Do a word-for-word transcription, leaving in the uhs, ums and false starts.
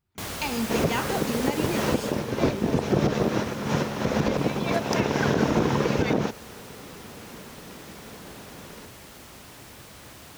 È impegnato il marinaio.